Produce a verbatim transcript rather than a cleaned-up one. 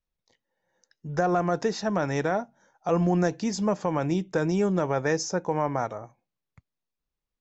De la mateixa manera, el monaquisme femení tenia una abadessa com a mare.